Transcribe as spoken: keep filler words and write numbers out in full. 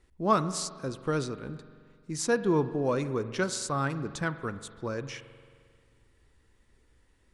Once, as president, he said to a boy who had just signed the Temperance Pledge,